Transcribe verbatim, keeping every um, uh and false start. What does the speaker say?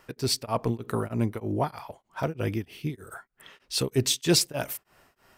to stop and look around and go, wow, how did I get here? So it's just that